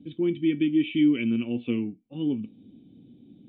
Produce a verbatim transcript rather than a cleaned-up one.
is going to be a big issue, and then also all of the